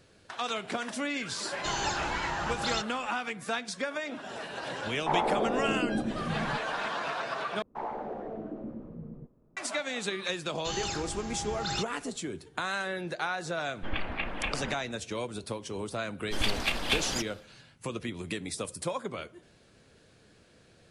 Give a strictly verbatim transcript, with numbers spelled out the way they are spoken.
Other countries? With your not having Thanksgiving? We'll be coming round. No. Thanksgiving is, a, is the holiday, of course, when we show our gratitude. And as a, as a guy in this job, as a talk show host, I am grateful this year for the people who gave me stuff to talk about.